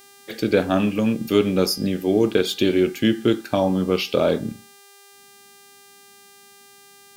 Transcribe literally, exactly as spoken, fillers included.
Aspekte der Handlung würden das Niveau der Stereotype kaum übersteigen.